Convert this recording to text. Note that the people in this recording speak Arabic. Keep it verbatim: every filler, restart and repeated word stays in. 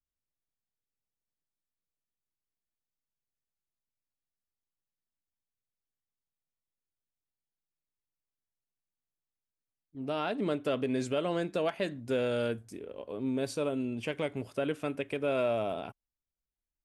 ده عادي، ما انت بالنسبة لهم انت واحد آه، مثلا شكلك مختلف، فانت كده